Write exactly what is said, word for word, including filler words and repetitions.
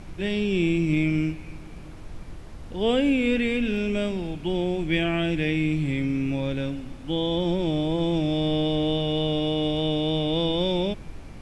عليهم غير المغضوب عليهم ولا الضالين